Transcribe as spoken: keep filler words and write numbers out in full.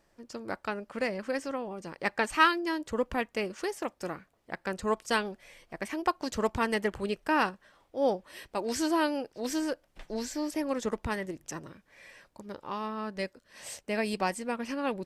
좀 약간 그래 후회스러워. 약간 사 학년 졸업할 때 후회스럽더라. 약간 졸업장 약간 상 받고 졸업한 애들 보니까 어 막 우수상 우수 우수생으로 졸업한 애들 있잖아. 그러면 아 내가 내가 이 마지막을 생각을 못